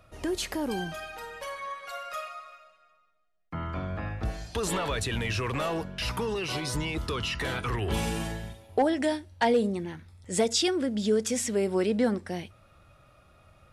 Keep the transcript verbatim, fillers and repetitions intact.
точка ру. Познавательный журнал школа жизни точка ру. Ольга Оленина. Зачем вы бьете своего ребенка?